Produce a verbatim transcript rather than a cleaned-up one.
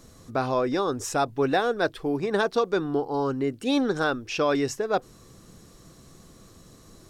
بهایان سب بلند و توهین حتی به معاندین هم شایسته و